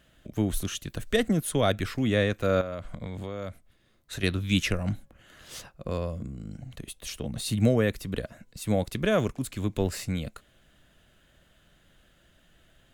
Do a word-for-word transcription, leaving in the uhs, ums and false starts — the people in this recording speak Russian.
Вы услышите это в пятницу, а пишу я это в среду вечером. То есть, что у нас? седьмого октября. седьмого октября в Иркутске выпал снег.